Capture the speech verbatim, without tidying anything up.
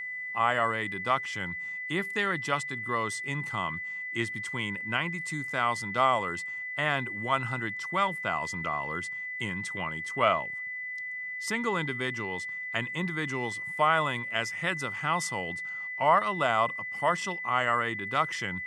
I R A deduction if their adjusted gross income is between ninety-two thousand dollars and one hundred twelve thousand dollars in twenty twelve. Single individuals and individuals filing as heads of households are allowed a partial I R A deduction